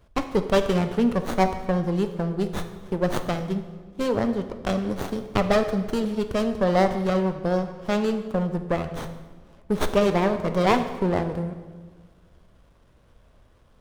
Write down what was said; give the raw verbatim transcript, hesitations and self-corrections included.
After taking a drink of sap from the leaf on which he was standing, he wandered aimlessly about until he came to a large yellow bell hanging from the branch, which gave out a delightful odor.